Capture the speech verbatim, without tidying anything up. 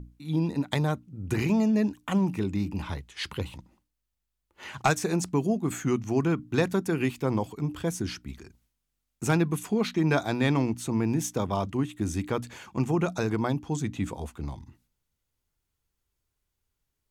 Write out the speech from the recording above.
ihn in einer dringenden Angelegenheit sprechen. Als er ins Büro geführt wurde, blätterte Richter noch im Pressespiegel. Seine bevorstehende Ernennung zum Minister war durchgesickert und wurde allgemein positiv aufgenommen.